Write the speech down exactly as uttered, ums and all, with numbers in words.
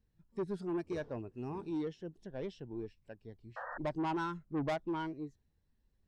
Ty tu są jaki atomek, no i jeszcze, czekaj, jeszcze był jeszcze taki jakiś. Batmana, był Batman i